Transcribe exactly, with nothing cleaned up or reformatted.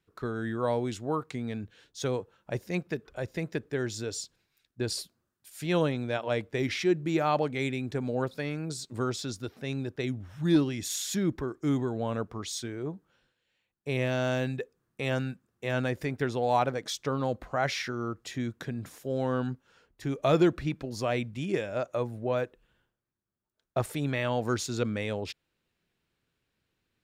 or you're always working. And so I think that, I think that there's this, this feeling that like they should be obligating to more things versus the thing that they really super uber want to pursue. And, and, and I think there's a lot of external pressure to conform to other people's idea of what a female versus a male